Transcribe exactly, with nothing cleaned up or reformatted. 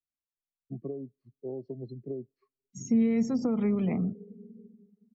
Un producto, todos somos un producto. Sí, eso es horrible.